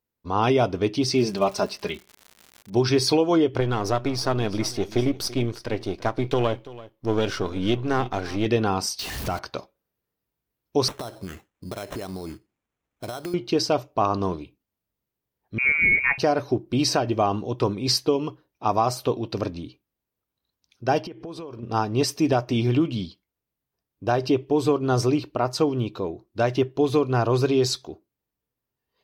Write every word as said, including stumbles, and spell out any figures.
mája dvetisícdvadsaťtri. Božie slovo je pre nás zapísané v liste Filipským v tretej kapitole vo veršoch jeden až jedenásť takto. Ostatne, bratia moji, radujte sa v Pánovi. Mám ťarchu písať vám o tom istom a vás to utvrdí. Dajte pozor na nestydatých ľudí. Dajte pozor na zlých pracovníkov. Dajte pozor na rozriezku.